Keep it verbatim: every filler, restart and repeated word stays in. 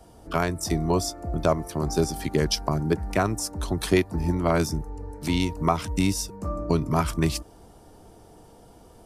reinziehen muss. Und damit kann man sehr, sehr viel Geld sparen. Mit ganz konkreten Hinweisen, wie mach dies und mach nicht